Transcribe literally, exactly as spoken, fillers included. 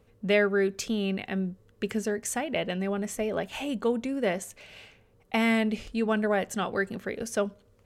their routine and because they're excited and they want to say like, hey, go do this. And you wonder why it's not working for you. So